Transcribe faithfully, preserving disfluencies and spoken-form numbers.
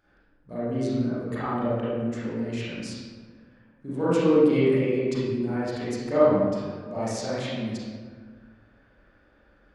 by reason of conduct of neutral nations, who virtually gave aid to the United States government by sanctioning it.